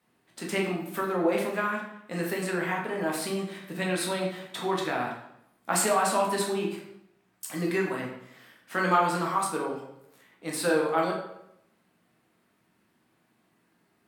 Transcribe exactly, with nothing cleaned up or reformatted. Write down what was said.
to take them further away from God and the things that are happening. And I've seen the pendulum swing towards God. I saw, I saw it this week in the good way. A friend of mine was in the hospital, and so I went